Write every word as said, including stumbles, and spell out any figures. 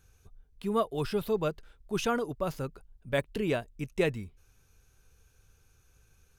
किंवा ओशोसोबत कुशाण उपासक, बॅक्ट्रिया इत्यादी.